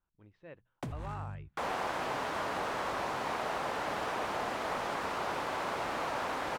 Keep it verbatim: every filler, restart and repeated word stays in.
when he said, alive!